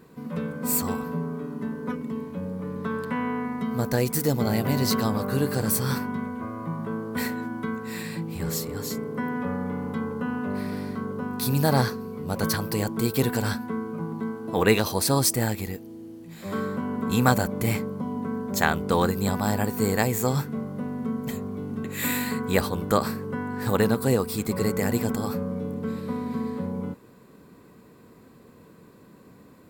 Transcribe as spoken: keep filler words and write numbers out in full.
そう。またいつでも悩める時間は来るからさ。よしよし。君ならまたちゃんとやっていけるから、俺が保証してあげる。今だってちゃんと俺に甘えられて偉いぞ。いやほんと、俺の声を聞いてくれてありがとう。